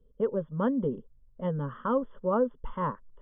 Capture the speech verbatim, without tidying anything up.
It was Monday, and the house was packed.